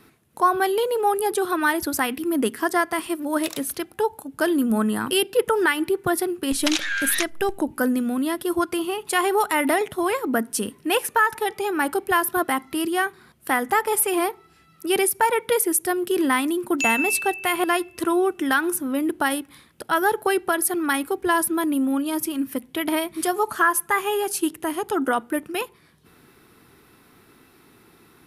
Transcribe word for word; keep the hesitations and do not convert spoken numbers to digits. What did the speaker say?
Commonly pneumonia जो हमारे society में देखा जाता है वो है स्ट्रेप्टोकोकल निमोनिया। अस्सी टू नब्बे परसेंट पेशेंट स्ट्रेप्टोकोकल निमोनिया के होते हैं, चाहे वो एडल्ट हो या बच्चे। नेक्स्ट बात करते हैं माइकोप्लाज्मा बैक्टीरिया फैलता कैसे है। ये रेस्पिरेटरी सिस्टम की लाइनिंग को डैमेज करता है, like throat, lungs, wind pipe. तो अगर कोई पर्सन माइकोप्लाज्मा निमोनिया से इन्फेक्टेड है, जब वो खांसता है या छींकता है तो ड्रॉपलेट में